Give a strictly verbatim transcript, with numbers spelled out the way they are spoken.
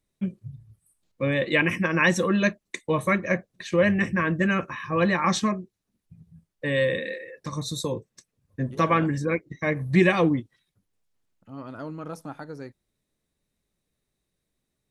يعني احنا انا عايز اقول لك وافاجئك شويه ان احنا عندنا حوالي عشر آه، تخصصات. انت طبعا ياه. بالنسبه لك دي حاجه كبيره قوي. اه، انا اول مره اسمع حاجه زي